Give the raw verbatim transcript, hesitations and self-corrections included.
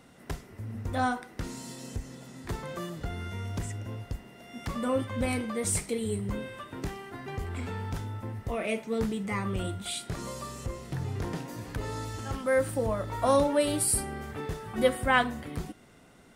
the don't bend the screen or it will be damaged. Number four, always defrag